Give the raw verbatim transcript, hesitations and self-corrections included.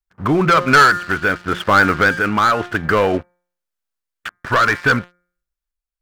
Gooned Up Nerds presents this fine event in Miles to Go, Friday, seventeenth